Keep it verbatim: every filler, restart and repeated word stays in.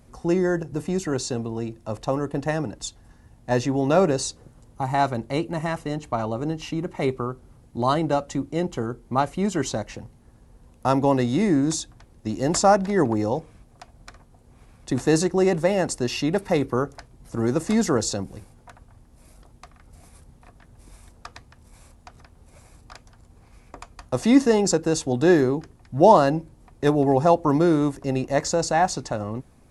cleared the fuser assembly of toner contaminants. As you will notice, I have an eight and a half inch by eleven inch sheet of paper lined up to enter my fuser section. I'm going to use the inside gear wheel to physically advance this sheet of paper through the fuser assembly. A few things that this will do. One, it will help remove any excess acetone